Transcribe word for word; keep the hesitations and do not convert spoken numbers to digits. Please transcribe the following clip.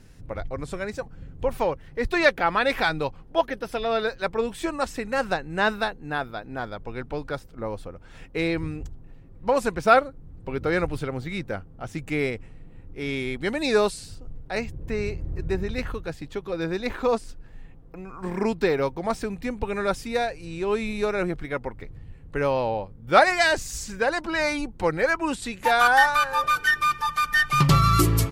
Para, o nos organizamos. Por favor, estoy acá manejando. Vos que estás al lado de la, la producción no hace nada, nada, nada, nada. Porque el podcast lo hago solo. Eh, vamos a empezar, porque todavía no puse la musiquita. Así que, eh, bienvenidos a este, desde lejos, casi choco, desde lejos, rutero. Como hace un tiempo que no lo hacía y hoy ahora les voy a explicar por qué. Pero, dale gas, dale play, poné la música.